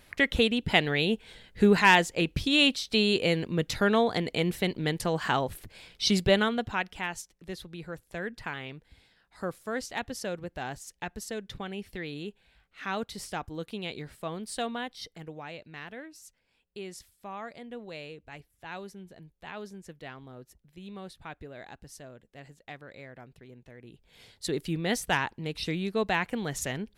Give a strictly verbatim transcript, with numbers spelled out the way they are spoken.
Doctor Katie Penry, who has a P H D in maternal and infant mental health. She's been on the podcast. This will be her third time. Her first episode with us, episode twenty-three, How to Stop Looking at Your Phone So Much and Why It Matters, is far and away, by thousands and thousands of downloads, the most popular episode that has ever aired on three and thirty. So if you missed that, make sure you go back and listen.